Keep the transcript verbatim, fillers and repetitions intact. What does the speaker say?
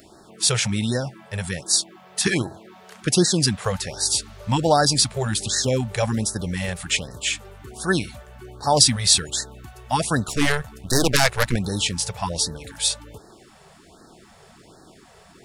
social media, and events. Two. Petitions and protests, mobilizing supporters to show governments the demand for change. Three. Policy research, offering clear, data-backed recommendations to policymakers.